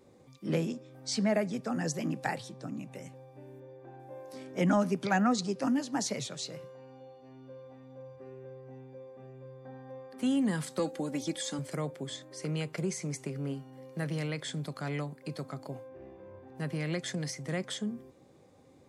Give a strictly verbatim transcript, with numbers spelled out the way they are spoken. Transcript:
Λέει, σήμερα γείτονας δεν υπάρχει, τον είπε. Ενώ ο διπλανός γείτονας μας έσωσε. Τι είναι αυτό που οδηγεί τους ανθρώπους σε μια κρίσιμη στιγμή να διαλέξουν το καλό ή το κακό? Να διαλέξουν να συντρέξουν